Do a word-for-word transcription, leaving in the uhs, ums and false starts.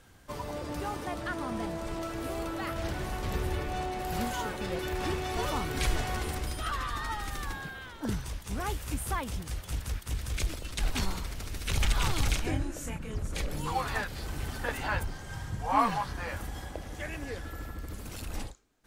Don't let up on them. Move back. You should be a quick performance. Right beside you. Ten seconds. Cool heads. Steady hands. We're almost there. Get in here.